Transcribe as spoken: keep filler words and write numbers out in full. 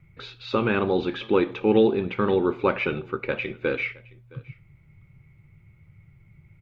Some animals exploit total internal reflection for catching fish.